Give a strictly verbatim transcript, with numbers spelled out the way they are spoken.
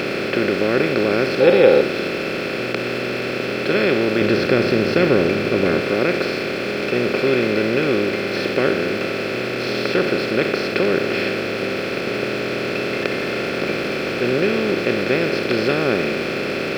to Dividing Glass Videos. Today we'll be discussing several of our products, including the new Spartan Surface Mix Torch. The new advanced design